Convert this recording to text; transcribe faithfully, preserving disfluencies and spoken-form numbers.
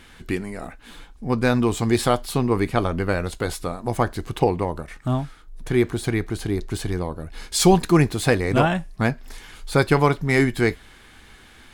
utbildningar. Och den då som vi satt, som då vi kallade världens bästa, var faktiskt på tolv dagar. Ja. tre plus tre plus tre plus tre dagar. Sånt går inte att sälja idag. Nej. Nej. Så att jag har varit med och utvecklat